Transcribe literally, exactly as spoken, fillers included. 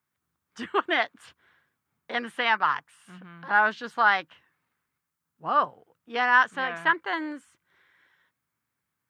doing it in the sandbox. Mm-hmm. And I was just like, whoa. You know, so yeah. like something's,